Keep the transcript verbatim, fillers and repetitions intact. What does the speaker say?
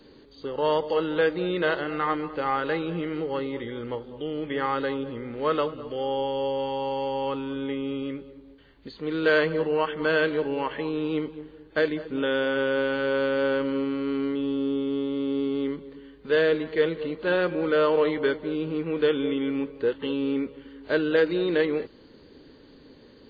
صراط الذين أنعمت عليهم غير المغضوب عليهم ولا الضالين. بسم الله الرحمن الرحيم. ألف لام ميم. ذلك الكتاب لا ريب فيه هدى للمتقين الذين يؤمنون